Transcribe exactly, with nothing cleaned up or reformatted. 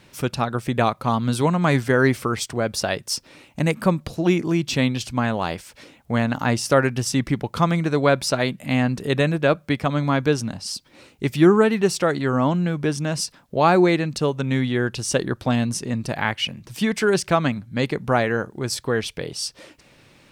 photography dot com is one of my very first websites, and it completely changed my life when I started to see people coming to the website, and it ended up becoming my business. If you're ready to start your own new business, why wait until the new year to set your plans into action? The future is coming. Make it brighter with Squarespace.